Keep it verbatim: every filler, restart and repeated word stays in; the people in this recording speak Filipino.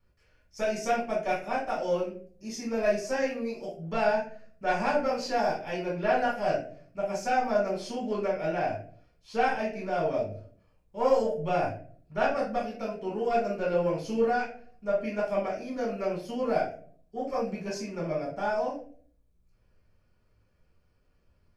Sa isang pagkakataon, isinalaysay ni Uqba na habang siya ay naglalakad na kasama ng sugo ng ala, siya ay tinawag, "O Uqba, dapat ba kitang turuan ng dalawang sura na pinakamainam ng sura upang bigasin ng mga tao?"